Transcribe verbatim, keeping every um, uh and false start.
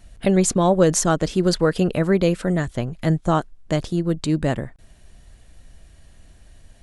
Henry Smallwood saw that he was working every day for nothing and thought that he would do better.